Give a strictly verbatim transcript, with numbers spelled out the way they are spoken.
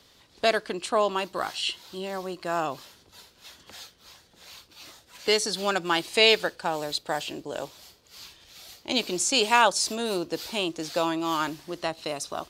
better control my brush. Here we go. This is one of my favorite colors, Prussian blue. And you can see how smooth the paint is going on with that fast flow.